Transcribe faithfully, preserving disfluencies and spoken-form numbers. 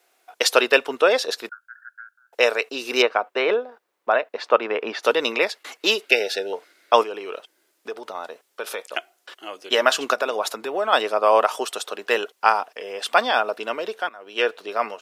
Storytel punto es, escrito R Y T L, ¿vale? Story de historia en inglés. ¿Y qué es, Edu? Audiolibros. De puta madre. Perfecto. Ah, y además un catálogo bastante bueno. Ha llegado ahora justo Storytel a eh, España, a Latinoamérica. Han abierto, digamos,